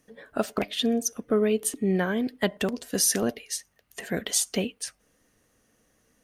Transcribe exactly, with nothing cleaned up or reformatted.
of Corrections operates nine adult facilities throughout the state.